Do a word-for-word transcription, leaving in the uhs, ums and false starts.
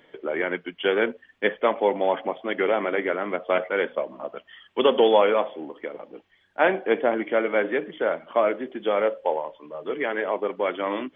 Yəni büdcənin neftdən formalaşmasına görə əmələ gələn vəsaitlər hesabınadır. Bu da dolaylı asılılıq yaradır. Ən təhlükəli vəziyyət isə xarici ticarət balansındadır. Yəni Azərbaycanın